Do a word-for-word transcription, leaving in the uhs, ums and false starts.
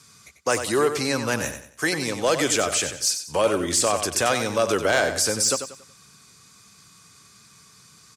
Like European linen, premium luggage options, buttery soft Italian leather bags, and so...